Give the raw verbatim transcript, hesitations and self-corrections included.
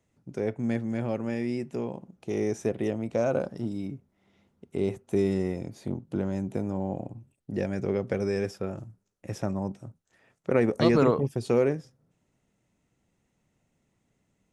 Entonces me- mejor me evito que se ría mi cara y este simplemente no, ya me toca perder esa, esa nota. Pero hay, hay No, otros pero profesores